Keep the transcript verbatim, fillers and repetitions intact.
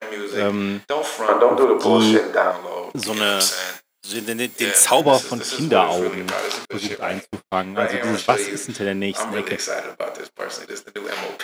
ähm, die so eine den, den, den Zauber von Kinderaugen versucht einzufangen. Also dieses, was ist hinter der nächsten Ecke?